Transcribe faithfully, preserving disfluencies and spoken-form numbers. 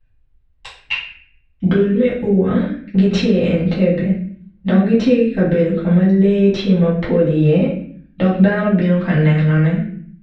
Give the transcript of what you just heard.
Dul me ua gitye i Entebbe dok gitye ki kabedo ka ma lee tye mapol iye dok dano bino ka nenone.